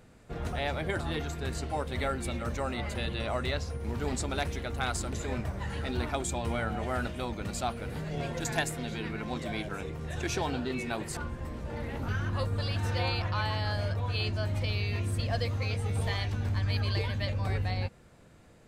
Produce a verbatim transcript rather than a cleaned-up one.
Um, I'm here today just to support the girls on their journey to the R D S. We're doing some electrical tasks. I'm just doing kind of like household wiring. They're wearing a plug and a socket, just testing a bit with a multimeter and just showing them the ins and outs. Hopefully today I'll be able to see other careers in STEM and maybe learn a bit more about